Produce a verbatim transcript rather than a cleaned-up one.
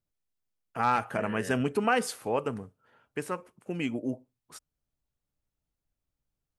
Ah, cara, mas é É, muito mais foda, mano. Pensa comigo, o